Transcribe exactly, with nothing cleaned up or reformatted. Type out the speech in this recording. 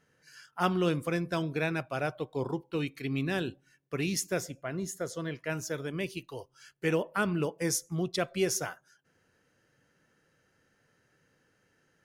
AMLO enfrenta un gran aparato corrupto y criminal. Priistas y panistas son el cáncer de México, pero AMLO es mucha pieza.